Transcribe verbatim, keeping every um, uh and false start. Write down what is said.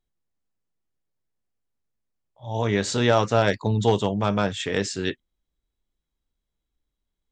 哦，也是要在工作中慢慢学习。